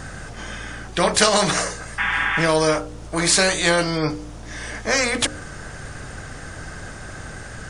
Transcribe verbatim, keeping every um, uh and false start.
Don't tell them, you know, that we sent you and, hey, you